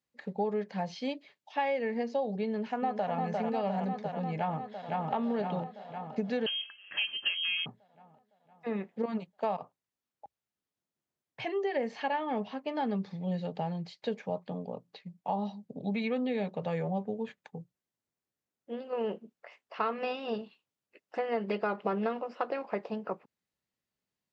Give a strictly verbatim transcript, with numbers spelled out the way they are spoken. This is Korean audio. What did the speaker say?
그거를 다시 화해를 해서 '우리는 하나다.'라는 생각을 하는 부분이랑 아무래도 그들은 예. 그러니까 팬들의 사랑을 확인하는 부분에서 나는 진짜 좋았던 것 같아. 아 우리 이런 얘기하니까 나 영화 보고 싶어. 음 다음에 그냥 내가 만난 거 사 들고 갈 테니까